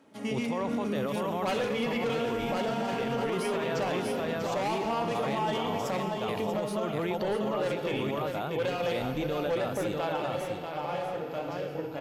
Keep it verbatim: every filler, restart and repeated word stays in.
ওঠৰশ তেৰ চনৰ বছৰ ধৰি